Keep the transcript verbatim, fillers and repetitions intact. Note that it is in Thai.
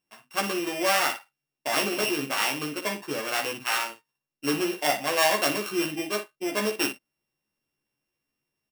ถ้ามึงรู้ว่าต่อให้มึงไม่ตื่นสายมึงก็ต้องเผื่อเวลาเดินทางหรือมึงออกมารอแต่เมื่อคืนกูก็กูก็ไม่ติด